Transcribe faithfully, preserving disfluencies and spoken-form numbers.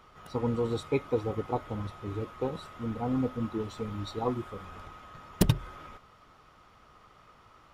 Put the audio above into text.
Segons els aspectes de què tracten els projectes, tindran una puntuació inicial diferent.